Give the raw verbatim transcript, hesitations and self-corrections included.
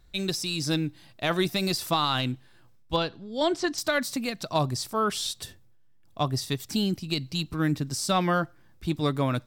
the season, everything is fine. But once it starts to get to August first, August fifteenth, you get deeper into the summer, people are going to